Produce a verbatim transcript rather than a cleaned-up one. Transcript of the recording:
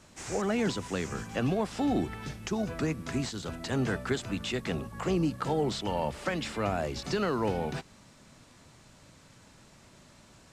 Four layers of flavor and more food. Two big pieces of tender, crispy chicken, creamy coleslaw, French fries, dinner roll.